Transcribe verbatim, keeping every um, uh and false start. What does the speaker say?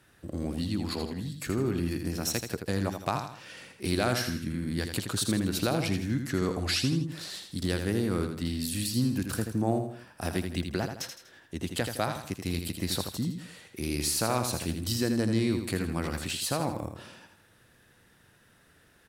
On vit aujourd'hui que les, les insectes aient leur part. Et là, je, il y a quelques semaines de cela, j'ai vu qu'en Chine, il y avait euh, des usines de traitement avec des blattes et des cafards qui étaient, qui étaient sortis. Et ça, ça fait une dizaine d'années auxquelles moi je réfléchis ça.